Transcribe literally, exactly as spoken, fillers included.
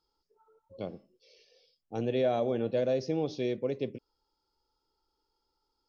Claro. Andrea, bueno, te agradecemos eh, por este